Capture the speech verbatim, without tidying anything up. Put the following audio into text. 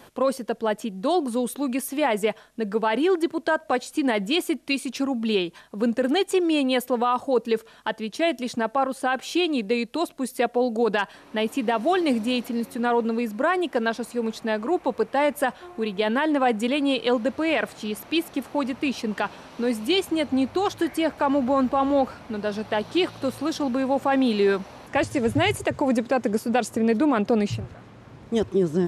Просит оплатить долг за услуги связи. Наговорил депутат почти на десять тысяч рублей. В интернете менее словоохотлив. Отвечает лишь на пару сообщений, да и то спустя полгода. Найти довольных деятельностью народного избранника наша съемочная группа пытается у регионального отделения эл дэ пэ эр, в чьи списки входит Ищенко. Но здесь нет не то, что тех, кому бы он помог, но даже таких, кто слышал бы его фамилию. Скажите, вы знаете такого депутата Государственной Думы Антона Ищенко? Нет, не знаю.